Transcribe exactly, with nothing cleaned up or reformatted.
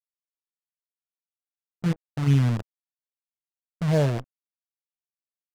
うん。はい。